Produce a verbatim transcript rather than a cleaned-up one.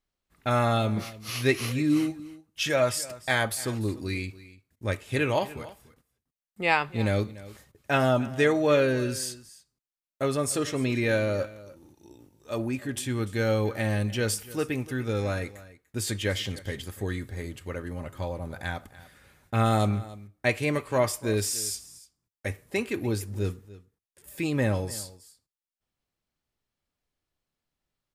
um, that you just absolutely like hit it off with. Yeah. You know, um, there was, I was on social media a week or two ago and just flipping through the, like, the suggestions page, the For You page, whatever you want to call it on the app. Um, I came across this, I think it was the females